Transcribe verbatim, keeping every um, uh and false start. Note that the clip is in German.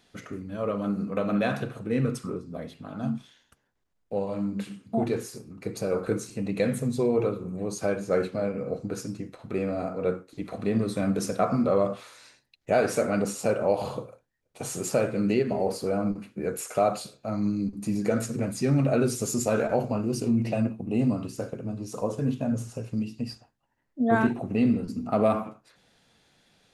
Studium, ne? Oder man, oder man lernt halt Probleme zu lösen, sage ich mal, ne? Und gut, Ja. jetzt gibt es halt auch künstliche Intelligenz und so, oder so, wo es halt, sage ich mal, auch ein bisschen die Probleme oder die Problemlösung ein bisschen abnimmt, aber ja, ich sag mal, das ist halt auch, das ist halt im Leben auch so, ja. Und jetzt gerade ähm, diese ganze Finanzierung und alles, das ist halt auch, man löst irgendwie kleine Probleme. Und ich sage halt immer, dieses Auswendiglernen, das ist halt für mich nicht so wirklich Ja, Problemlösen. Aber